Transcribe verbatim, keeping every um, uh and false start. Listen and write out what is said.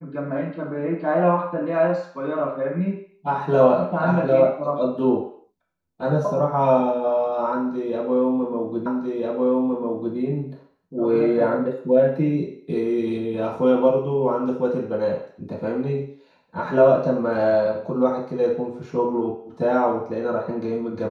متجمعين كبايه كعيله واحده اللي هي عيله صغيره، فاهمني؟ احلى انت وقت، عندك احلى ايه وقت بصراحه؟ تقضوه. انا الصراحه عندي ابويا وامي موجودين عندي ابويا وامي موجودين ربنا يخليهم. وعندي اخواتي. إيه، اخويا برضو وعندي اخواتي البنات، انت فاهمني. احلى وقت اما كل واحد كده يكون في شغله وبتاع، وتلاقينا رايحين جايين